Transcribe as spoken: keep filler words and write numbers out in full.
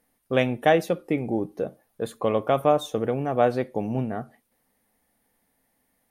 L'encaix obtingut es col·locava sobre una base comuna.